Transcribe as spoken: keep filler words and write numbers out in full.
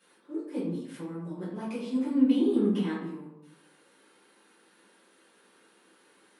Look at me for a moment like a human being, can't you?